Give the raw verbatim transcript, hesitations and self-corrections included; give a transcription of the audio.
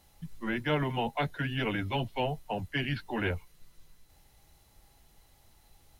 Il peut également accueillir les enfants en périscolaire.